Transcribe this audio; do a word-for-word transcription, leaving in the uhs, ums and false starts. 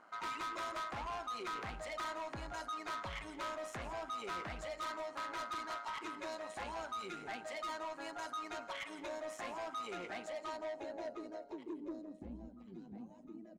Eles não come, chega no ouvido das mina, vários mano some. Chega no ouvido das mina, vários mano some. Chega no ouvido das mina, vários mano some. Chega no ouvido das mina, vários mano some.